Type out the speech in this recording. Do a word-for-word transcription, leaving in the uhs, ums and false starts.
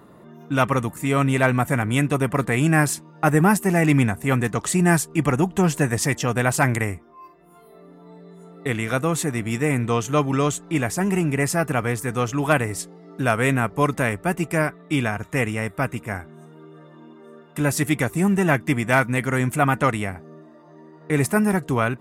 La producción y el almacenamiento de proteínas, además de la eliminación de toxinas y productos de desecho de la sangre. El hígado se divide en dos lóbulos y la sangre ingresa a través de dos lugares, la vena porta hepática y la arteria hepática. Clasificación de la actividad necroinflamatoria. El estándar actual